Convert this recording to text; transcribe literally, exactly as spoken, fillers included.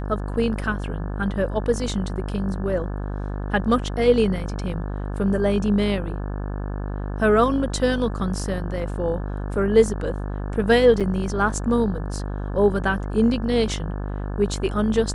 of Queen Catherine and her opposition to the king's will had much alienated him from the Lady Mary. Her own maternal concern, therefore, for Elizabeth prevailed in these last moments over that indignation which the unjust